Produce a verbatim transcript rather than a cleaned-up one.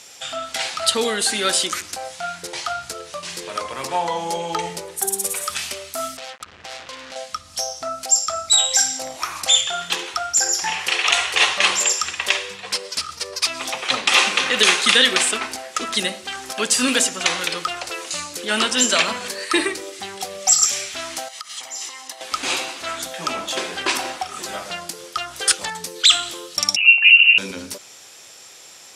저울 수여식. 빠라빠라봉. 애들 왜 기다리고 있어? 웃기네. 뭐 주는가 싶어서 오늘도 연어 주는 줄 아나? 수평을 맞춰야 돼. 얘들아.